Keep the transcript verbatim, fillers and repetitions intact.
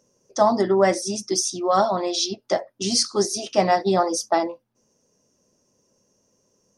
Tant de l'oasis de Siwa en Égypte jusqu'aux îles Canaries en Espagne.